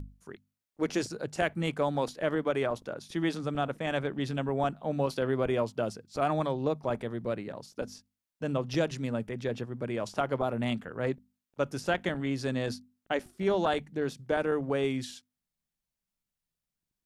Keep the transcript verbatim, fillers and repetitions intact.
freak, which is a technique almost everybody else does. Two reasons I'm not a fan of it. Reason number one, almost everybody else does it. So I don't want to look like everybody else. That's then they'll judge me like they judge everybody else. Talk about an anchor, right? But the second reason is I feel like there's better ways